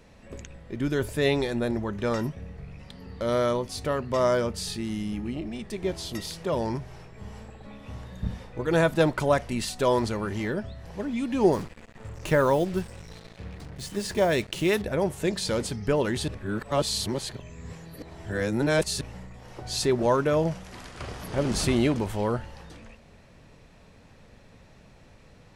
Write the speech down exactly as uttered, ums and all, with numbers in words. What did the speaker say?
They do their thing, and then we're done. Uh, let's start by, let's see, we need to get some stone. We're gonna have them collect these stones over here. What are you doing, Carrold? Is this guy a kid? I don't think so. It's a builder. He's a and then that's Sewardo. I haven't seen you before.